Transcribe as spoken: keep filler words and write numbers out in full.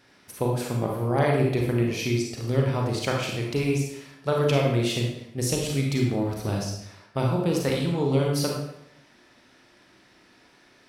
folks from a variety of different industries to learn how they structure their days, leverage automation, and essentially do more with less. My hope is that you will learn some